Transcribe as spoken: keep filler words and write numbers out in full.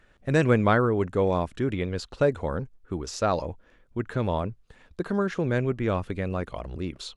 And then when Myra would go off duty and Miss Cleghorn, who was sallow, would come on, the commercial men would be off again like autumn leaves.